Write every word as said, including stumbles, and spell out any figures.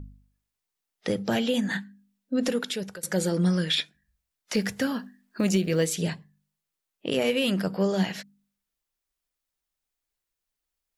«Ты Полина», — вдруг четко сказал малыш. «Ты кто?» — удивилась я. «Я Венька Кулаев».